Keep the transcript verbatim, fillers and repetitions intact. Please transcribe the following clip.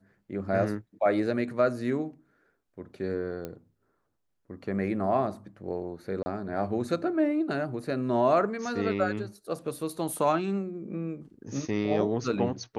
E o resto Uhum. do país é meio que vazio, porque, porque é meio inóspito, ou sei lá, né? A Rússia também, né? A Rússia é enorme, mas na verdade Sim, as, as pessoas estão só em, em, em sim, em pontos alguns ali. pontos